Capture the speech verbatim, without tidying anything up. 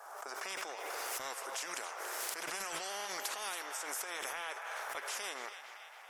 For the people of Judah, it had been a long time since they had had a king.